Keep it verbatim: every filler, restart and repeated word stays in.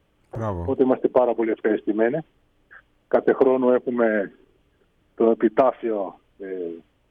Μπράβο. Οπότε είμαστε πάρα πολύ ευχαριστημένοι. Κάθε χρόνο έχουμε το επιτάφιο ε,